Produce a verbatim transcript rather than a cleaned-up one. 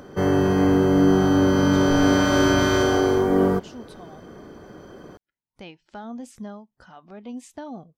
树丛。They found the snow covered in snow.